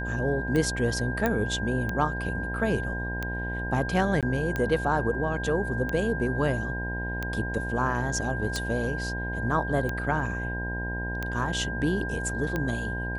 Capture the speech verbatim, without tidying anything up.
My old mistress encouraged me in rocking the cradle by telling me that if I would watch over the baby well, keep the flies out of its face, and not let it cry, I should be its little maid.